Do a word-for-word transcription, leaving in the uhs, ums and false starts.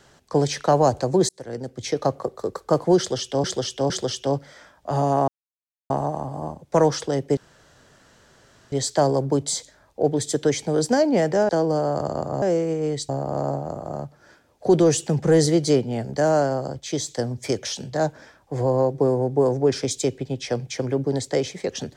клочковато выстроены, как, как, как вышло, что, вышло, что, вышло, что а, а, прошлое перестало быть областью точного знания, да, стало а, художественным произведением, да, чистым фикшн, да, в, в, в большей степени, чем, чем любой настоящий фикшн.